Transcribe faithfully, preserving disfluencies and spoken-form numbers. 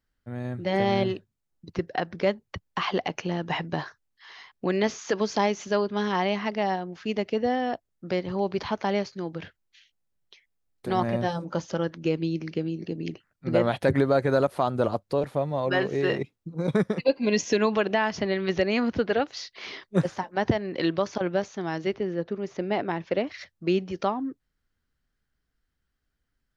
تمام ده ال- تمام. بتبقى بجد احلى اكله بحبها. والناس بص عايز تزود معاها عليها حاجه مفيده كده، ب- هو بيتحط عليها صنوبر، نوع تمام. كده مكسرات، جميل جميل جميل ده بجد. محتاج لي بقى كده لفة عند العطار، فاهم اقول له بس ايه؟ سيبك من الصنوبر ده عشان الميزانيه ما تضربش. بس عامه البصل بس مع زيت الزيتون والسماق مع الفراخ بيدي طعم